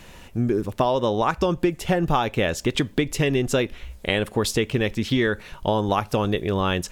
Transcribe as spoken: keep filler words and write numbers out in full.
Follow the Locked On Big Ten podcast. Get your Big Ten insight. And, of course, stay connected here on Locked On Nittany Lions.